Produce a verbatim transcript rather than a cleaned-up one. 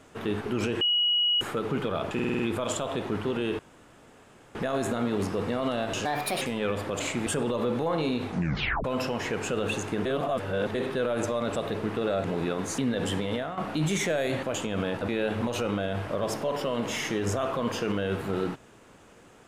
tych dużych kulturalnych, czyli warsztaty kultury miały z nami uzgodnione, że wcześniej nie rozpoczęli przebudowy Błoni, kończą się przede wszystkim obiekty realizowane warsztaty kultury, jak mówiąc, inne brzmienia. I dzisiaj właśnie my możemy rozpocząć, zakończymy w